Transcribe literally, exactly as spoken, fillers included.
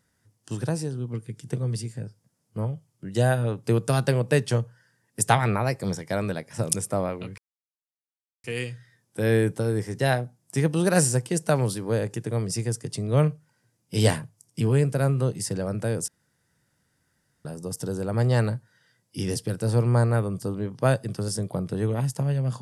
Pues gracias, güey, porque aquí tengo a mis hijas, ¿no? Ya todavía tengo techo. Estaba nada de que me sacaran de la casa donde estaba, güey. Ok. Entonces, entonces dije, ya. Dije, pues gracias, aquí estamos. Y voy, aquí tengo a mis hijas, qué chingón. Y ya. Y voy entrando y se levanta a las dos, tres de la mañana y despierta a su hermana, donde está mi papá. Entonces, en cuanto llego, ah, estaba allá abajo.